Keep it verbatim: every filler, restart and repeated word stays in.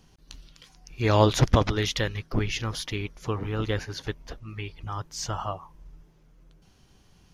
He also published an equation of state for real gases with Meghnad Saha.